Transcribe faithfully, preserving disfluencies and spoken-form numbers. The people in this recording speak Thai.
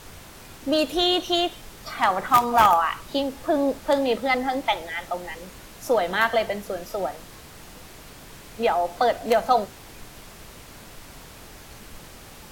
มีที่ที่แถวทองหล่ออ่ะที่เพิ่งเพิ่งมีเพื่อนเพิ่งแต่งงานตรงนั้นสวยมากเลยเป็นสวนสวนเดี๋ยวเปิดเดี๋ยวส่ง